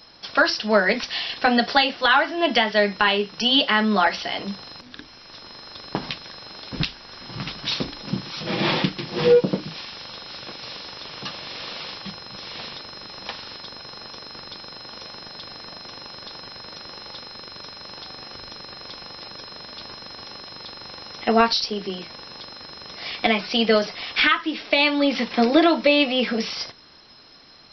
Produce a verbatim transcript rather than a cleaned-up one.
First words from the play Flowers in the Desert by D M Larson. I watch T V, and I see those happy families with the little baby who's